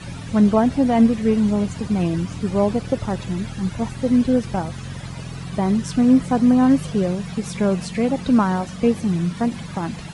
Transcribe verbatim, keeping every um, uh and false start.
When Blunt had ended reading the list of names, he rolled up the parchment and thrust it into his belt. Then, swinging suddenly on his heel, he strode straight up to Miles, facing him front to front.